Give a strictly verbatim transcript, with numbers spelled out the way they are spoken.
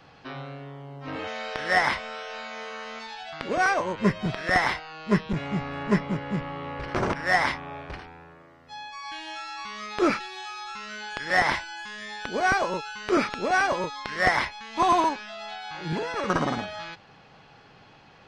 Whoa! Whoa! Whoa! Oh!